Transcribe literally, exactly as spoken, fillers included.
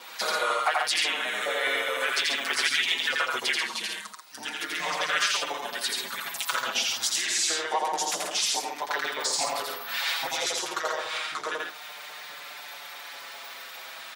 отдельное, отдельное произведение для такой техники. Можно говорить, что угодно этой техникой. Конечно. Здесь вопрос творчества мы пока не рассматриваем. Мы сейчас только говорим